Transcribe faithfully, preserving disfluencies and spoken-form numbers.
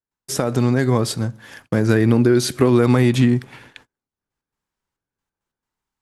interessado no negócio, né? Mas aí não deu esse problema aí de.